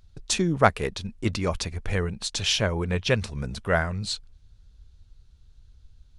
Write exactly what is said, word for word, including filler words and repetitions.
too ragged and idiotic appearance to show in a gentleman's grounds.